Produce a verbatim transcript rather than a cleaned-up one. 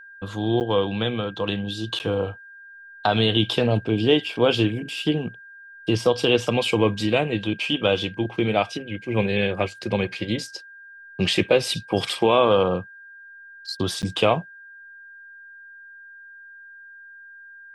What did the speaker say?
Bravoure, euh, ou même dans les musiques euh, américaines un peu vieilles, tu vois, j'ai vu le film qui est sorti récemment sur Bob Dylan et depuis, bah, j'ai beaucoup aimé l'artiste, du coup, j'en ai rajouté dans mes playlists. Donc, je sais pas si pour toi, euh, c'est aussi le cas.